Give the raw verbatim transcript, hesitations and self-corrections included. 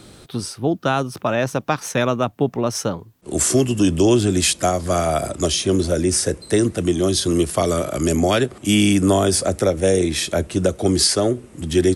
voltados para essa parcela da população. O Fundo do Idoso, ele estava, nós tínhamos ali setenta milhões, se não me falha a memória, e nós, através aqui da Comissão do Direito